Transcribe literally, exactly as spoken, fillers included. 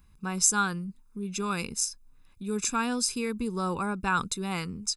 My son, rejoice. Your trials here below are about to end.